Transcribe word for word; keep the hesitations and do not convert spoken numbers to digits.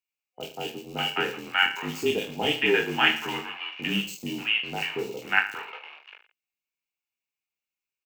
I, I would macro. I would macro. You say that micro, that micro leads to macro. macro.